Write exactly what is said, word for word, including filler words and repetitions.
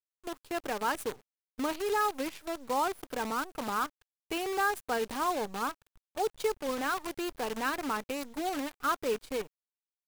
મુખ્ય પ્રવાસો મહિલા વિશ્વ ગોલ્ફ ક્રમાંકમાં તેમના સ્પર્ધાઓમાં ઉચ્ચ પૂર્ણાહુતિ કરનાર માટે ગુણ આપે છે.